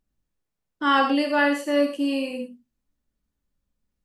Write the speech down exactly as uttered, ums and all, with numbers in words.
हाँ, अगली बार से कि